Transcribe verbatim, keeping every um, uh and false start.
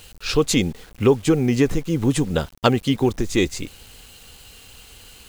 শচীন, লোকজন নিজে থেকেই বুঝুক না আমি কি করতে চেয়েছি।